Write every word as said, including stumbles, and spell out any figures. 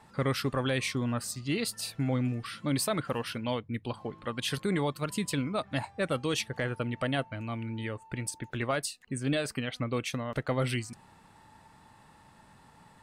Хороший управляющий у нас есть, мой муж. Ну, не самый хороший, но неплохой. Правда, черты у него отвратительные, но э, это дочь какая-то там непонятная, нам на нее, в принципе, плевать. Извиняюсь, конечно, дочь, но такова жизнь.